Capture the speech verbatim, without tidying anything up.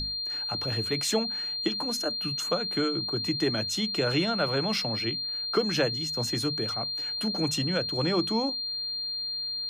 Après réflexion, il constate toutefois que, côté thématique, rien n'a vraiment changé. Comme jadis dans ses opéras, tout continue à tourner autour